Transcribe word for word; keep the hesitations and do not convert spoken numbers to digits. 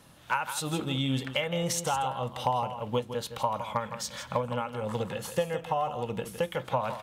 absolutely use any style of pod with this pod harness, whether or not they're a little bit thinner pod, a little bit thicker pod.